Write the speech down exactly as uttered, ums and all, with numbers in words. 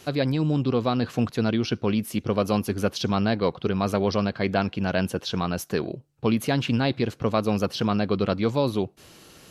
Stawia nieumundurowanych funkcjonariuszy policji prowadzących zatrzymanego, który ma założone kajdanki na ręce trzymane z tyłu. Policjanci najpierw prowadzą zatrzymanego do radiowozu,